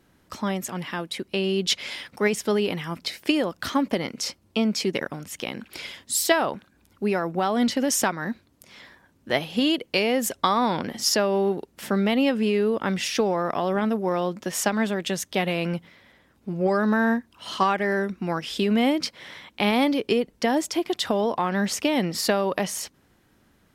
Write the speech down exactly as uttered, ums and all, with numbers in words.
clients on how to age gracefully and how to feel confident into their own skin. So we are well into the summer. The heat is on. So for many of you, I'm sure all around the world, the summers are just getting warmer, hotter, more humid, and it does take a toll on our skin. So especially